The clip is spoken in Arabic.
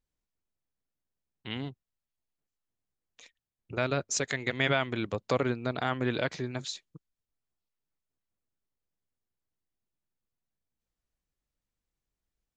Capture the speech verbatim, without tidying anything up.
مم. لا لا، سكن جامعي، بعمل بضطر ان انا اعمل الاكل لنفسي.